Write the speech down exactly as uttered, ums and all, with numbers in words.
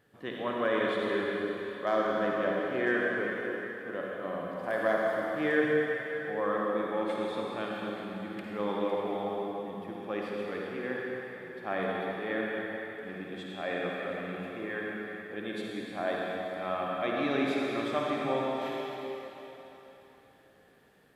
I think one way is to, rather than maybe up here, put, put a uh, tie wrap through here, or we've also sometimes we can, you can drill a little hole in two places right here, tie it to there, maybe just tie it up underneath here, but it needs to be tied. Um, ideally, you know, some people